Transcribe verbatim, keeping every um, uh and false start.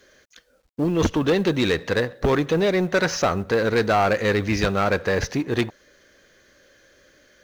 Uno studente di lettere può ritenere interessante redare e revisionare testi riguardanti